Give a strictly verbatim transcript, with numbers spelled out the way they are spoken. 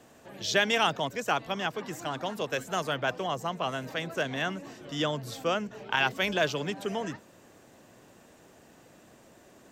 Jamais rencontrés. C'est la première fois qu'ils se rencontrent. Ils sont assis dans un bateau ensemble pendant une fin de semaine, puis ils ont du fun. À la fin de la journée, tout le monde est